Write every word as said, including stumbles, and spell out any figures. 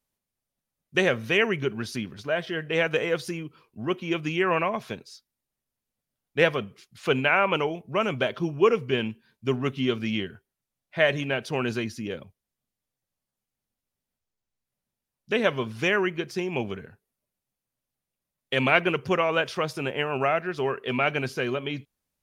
They have very good receivers. Last year, they had the A F C Rookie of the Year on offense. They have a phenomenal running back who would have been the Rookie of the Year had he not torn his A C L. They have a very good team over there. Am I going to put all that trust into Aaron Rodgers, or am I going to say, let me